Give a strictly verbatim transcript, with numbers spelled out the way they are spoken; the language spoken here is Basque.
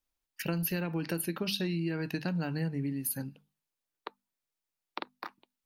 Frantziara bueltatzeko sei hilabetetan lanean ibili zen.